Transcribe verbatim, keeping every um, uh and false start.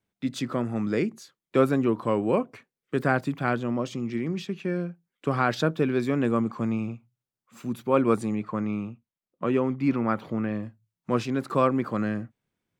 Did she come home late? Doesn't your car work? به ترتیب ترجمه‌اش اینجوری میشه که تو هر شب تلویزیون نگاه میکنی؟ فوتبال بازی میکنی؟ آیا اون دیر اومد خونه؟ ماشینت کار میکنه؟